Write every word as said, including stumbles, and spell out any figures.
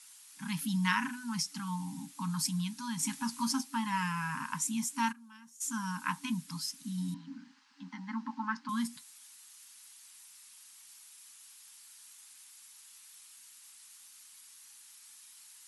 refinar nuestro conocimiento de ciertas cosas para así estar más uh, atentos y entender un poco más todo esto.